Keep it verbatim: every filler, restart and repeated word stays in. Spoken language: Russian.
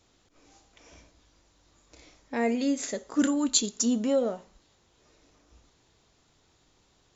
алиса круче тебя